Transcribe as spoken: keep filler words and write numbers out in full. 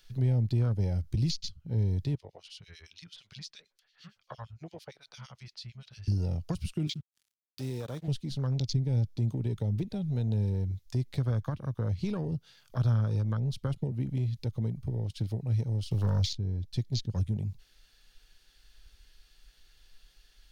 mere om det at være bilist. Det er vores liv som bilistdag. Og nu på fredag, der har vi et tema, der hedder rustbeskyttelse. Det er der ikke måske så mange, der tænker, at det er en god idé at gøre om vinteren, men øh, det kan være godt at gøre hele året. Og der er mange spørgsmål, ved vi, der kommer ind på vores telefoner her hos vores øh, tekniske rådgivning.